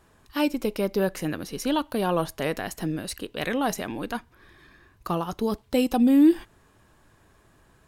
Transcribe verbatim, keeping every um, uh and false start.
Äiti tekee työkseen tämmöisiä silakkajalosteita ja sitten myöskin erilaisia muita kalatuotteita myy.